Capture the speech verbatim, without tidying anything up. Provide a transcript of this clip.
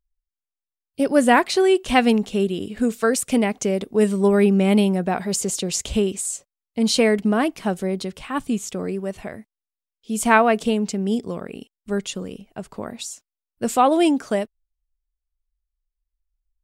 It was actually Kevin Cady who first connected with Lori Manning about her sister's case and shared my coverage of Kathy's story with her. He's how I came to meet Lori, virtually, of course. The following clip